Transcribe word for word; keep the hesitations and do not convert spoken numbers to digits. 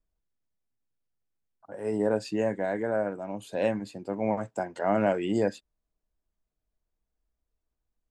Ey, era así acá que la verdad no sé, me siento como estancado en la vida.